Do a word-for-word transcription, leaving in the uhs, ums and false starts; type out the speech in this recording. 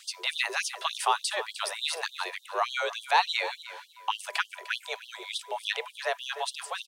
increasing dividends, that's completely fine too, because they're using that money to grow the value of the company, making it more useful, more valuable, because they're buying more stuff with it.